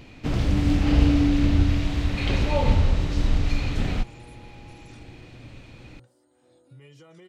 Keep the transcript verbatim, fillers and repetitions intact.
Mais jamais